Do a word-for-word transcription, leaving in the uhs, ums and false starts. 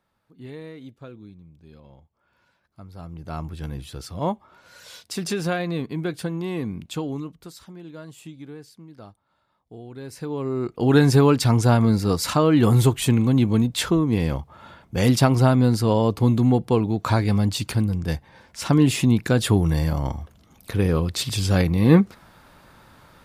예, 이팔구이 님도요. 감사합니다. 안부 전해주셔서. 칠칠사이 님, 임백천님, 저 오늘부터 삼 일간 쉬기로 했습니다. 올해 세월, 오랜 세월 장사하면서 사흘 연속 쉬는 건 이번이 처음이에요. 매일 장사하면서 돈도 못 벌고 가게만 지켰는데 삼 일 쉬니까 좋으네요. 그래요, 칠칠사이 님.